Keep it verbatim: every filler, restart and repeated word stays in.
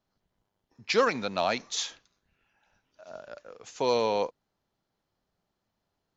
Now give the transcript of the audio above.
during the night uh, for